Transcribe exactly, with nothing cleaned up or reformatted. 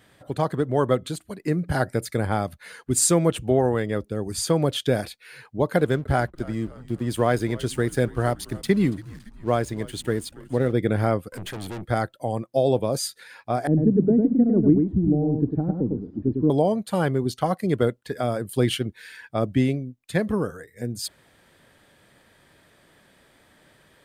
We'll talk a bit more about just what impact that's going to have with so much borrowing out there, with so much debt. What kind of impact do, the, do these rising interest rates and perhaps continue rising interest rates, what are they going to have in terms of impact on all of us? Uh, and did the Bank of Canada wait too long to tackle this? Because for a long time, it was talking about uh, inflation uh, being temporary. And